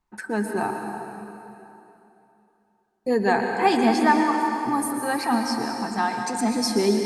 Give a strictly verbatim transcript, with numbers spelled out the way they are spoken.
特色。对的，他以前是在莫莫斯科上学，好像之前是学医。